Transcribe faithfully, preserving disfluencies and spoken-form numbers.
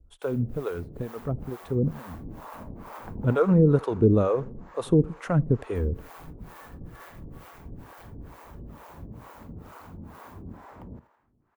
stone pillars came abruptly to an end, and only a little below a sort of track appeared.